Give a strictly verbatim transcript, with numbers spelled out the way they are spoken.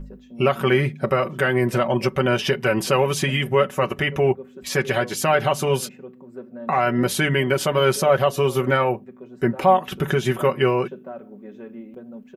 Luckily, about going into that entrepreneurship then, so obviously you've worked for other people, you said you had your side hustles. I'm assuming that some of those side hustles have now been parked because you've got your